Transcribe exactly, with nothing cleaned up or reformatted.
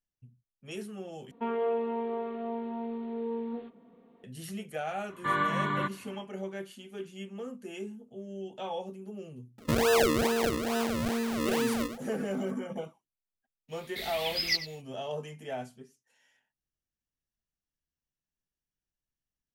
mesmo desligados, né, eles tinham uma prerrogativa de manter o, a ordem do mundo. Manter a ordem do mundo, a ordem entre aspas.